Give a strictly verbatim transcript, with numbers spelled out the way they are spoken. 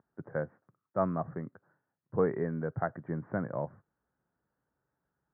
the test, done nothing, put it in the packaging, sent it off.